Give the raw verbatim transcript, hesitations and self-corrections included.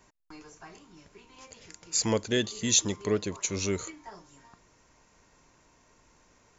смотреть хищник против чужих